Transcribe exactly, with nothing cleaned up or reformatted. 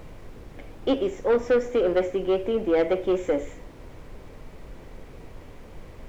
It is also still investigating the other cases.